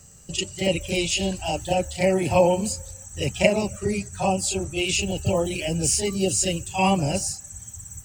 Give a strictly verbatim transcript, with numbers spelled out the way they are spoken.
dedication of Doug Terry Holmes, the Kettle Creek Conservation Authority, and the City of Saint Thomas